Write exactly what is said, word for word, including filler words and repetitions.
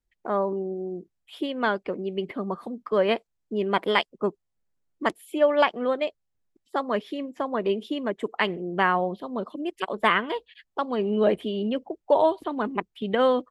Ờm, khi mà kiểu nhìn bình thường mà không cười ấy, nhìn mặt lạnh cực, mặt siêu lạnh luôn ấy. Xong rồi khi xong rồi đến khi mà chụp ảnh vào xong rồi không biết tạo dáng ấy, xong rồi người thì như cúc gỗ, xong rồi mặt thì đơ.